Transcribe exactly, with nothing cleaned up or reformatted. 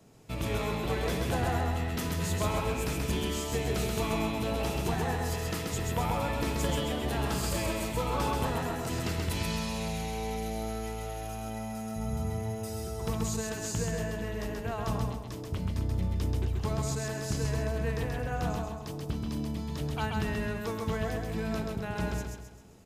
I never recognized